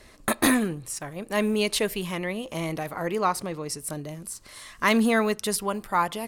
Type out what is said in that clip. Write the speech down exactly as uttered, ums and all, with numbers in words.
Sorry, I'm Mia Chofi Henry, and I've already lost my voice at Sundance. I'm here with just one project